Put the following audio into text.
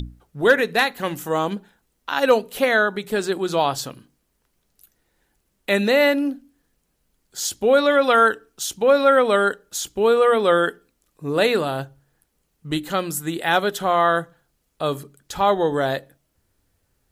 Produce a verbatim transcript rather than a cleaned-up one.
Where did that come from? I don't care because it was awesome. And then, spoiler alert, spoiler alert, spoiler alert, Layla becomes the avatar of Taweret